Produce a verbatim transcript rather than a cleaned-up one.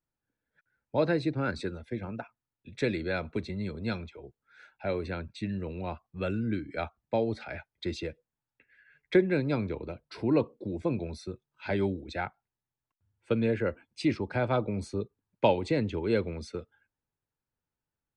茅台集团现在非常大，这里边不仅仅有酿酒，还有像金融啊、文旅啊、包材啊这些。真正酿酒的除了股份公司还有五家，分别是技术开发公司、保健酒业公司、